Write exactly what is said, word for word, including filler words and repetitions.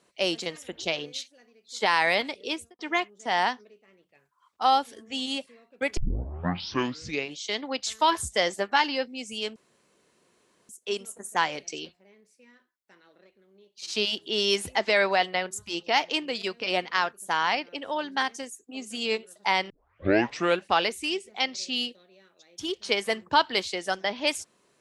Agents for Change. Sharon is the director of the British Association, which fosters the value of museums in society. She is a very well-known speaker in the U K and outside in all matters museums and cultural policies, and she teaches and publishes on the history